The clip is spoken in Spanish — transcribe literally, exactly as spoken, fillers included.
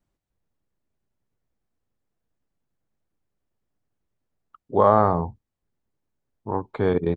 Wow, ok.